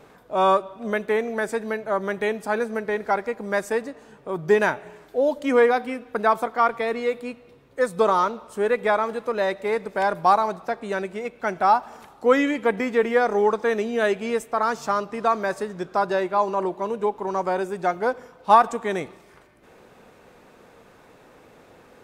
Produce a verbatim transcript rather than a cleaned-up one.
Maintain message maintain silence maintain करके एक message देना है। वो की होएगा कि पंजाब सरकार कह रही है कि इस दौरान सवेरे ग्यारह बजे तो लैके दोपहर बारह बजे तक यानी कि एक घंटा कोई भी गड्डी जिहड़ी है रोड ते नहीं आएगी। इस तरह शांति का मैसेज दिता जाएगा उन्होंने लोगों को जो कोरोना वायरस की जंग हार चुके हैं।